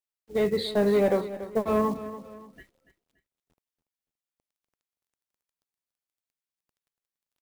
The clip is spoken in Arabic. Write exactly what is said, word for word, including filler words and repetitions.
بعيد الشر يا رب. اه.